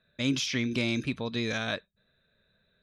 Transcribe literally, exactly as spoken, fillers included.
mainstream game, people do that.